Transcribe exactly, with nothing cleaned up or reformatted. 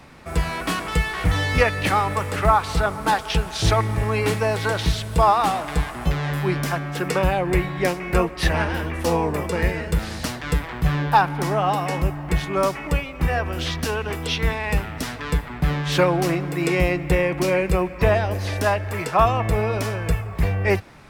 You come across a match and suddenly there's a spark. We had to marry young, no time for romance. After all, it was love, we never stood a chance. So in the end there were no doubts that we harbored. It